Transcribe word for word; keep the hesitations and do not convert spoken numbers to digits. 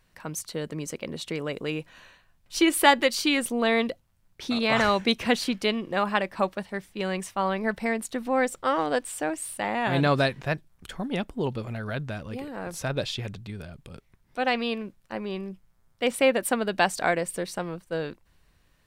comes to the music industry lately. She said that she has learned piano uh, because she didn't know how to cope with her feelings following her parents' divorce. Oh, that's so sad. I know, that that tore me up a little bit when I read that. Like, yeah. It's sad that she had to do that, but But I mean, I mean, they say that some of the best artists are some of the